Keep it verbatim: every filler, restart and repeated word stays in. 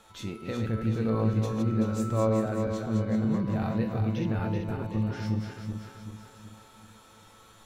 Sì, è un capitolo diciamo, della storia della seconda guerra mondiale, originale, non conosciuto.